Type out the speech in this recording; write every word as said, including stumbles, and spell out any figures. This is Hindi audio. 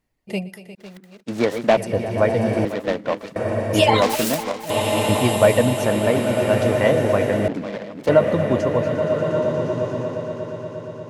think. Yes, that's correct. Vitamin D का टॉपिक ये सही ऑप्शन है क्योंकि विटामिन सनलाइट का जो है वो विटामिन डी। चलो अब तुम पूछो क्वेश्चन।